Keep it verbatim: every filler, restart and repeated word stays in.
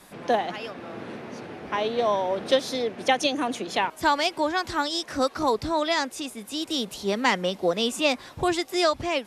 对，还有呢？还有就是比较健康取向。草莓裹上糖衣，可口透亮，起司基底填满莓果内馅，或是自由配